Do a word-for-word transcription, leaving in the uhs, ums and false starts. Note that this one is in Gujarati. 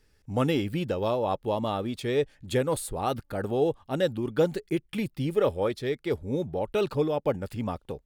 મને એવી દવાઓ આપવામાં આવી છે જેનો સ્વાદ કડવો અને દુર્ગંધ એટલી તીવ્ર હોય છે કે હું બોટલ ખોલવા પણ નથી માંગતો.